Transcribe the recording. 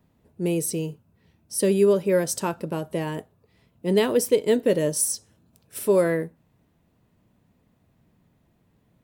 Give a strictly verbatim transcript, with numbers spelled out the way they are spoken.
Maisie. So you will hear us talk about that. And that was the impetus for